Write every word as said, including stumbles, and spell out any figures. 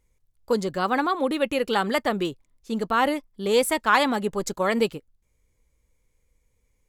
கொஞ்சம் கவனமா முடி வெட்டிருக்கலாம்ல தம்பி, இங்க பாரு லேசா காயமாகி போச்சு குழந்தைக்கு.